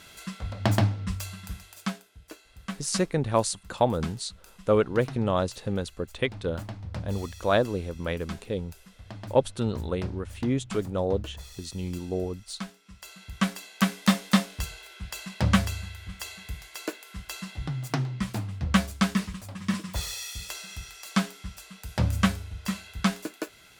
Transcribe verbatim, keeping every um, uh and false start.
His second House of Commons, though it recognised him as protector and would gladly have made him king, obstinately refused to acknowledge his new lords.